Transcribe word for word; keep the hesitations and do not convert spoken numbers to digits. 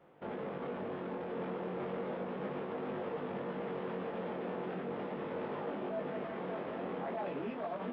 I got a hero.